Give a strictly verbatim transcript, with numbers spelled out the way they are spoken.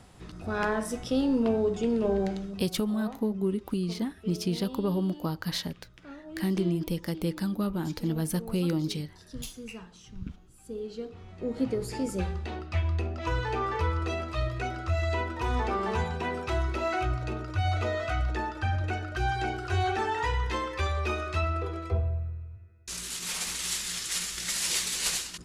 Quase queimou de novo. Ekyo mwaka oguri kwija nikija kubaho mu kwa kashatu kandi ninteekateeka ngo abantu nibaza kweyongera. Seja o que Deus quiser.